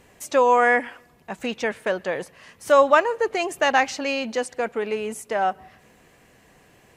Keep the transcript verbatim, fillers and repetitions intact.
store uh, feature filters. So one of the things that actually just got released uh,